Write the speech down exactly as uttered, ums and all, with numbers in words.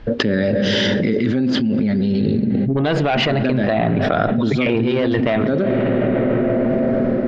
ايفنت يعني مناسبه عشانك انت يعني، فطبيعي هي اللي تعمل.